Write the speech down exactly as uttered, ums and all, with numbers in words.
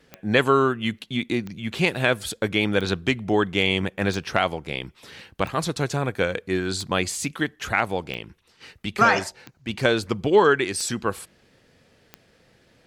Never you you you can't have a game that is a big board game and is a travel game, but Hansa Teutonica is my secret travel game because right. because the board is super.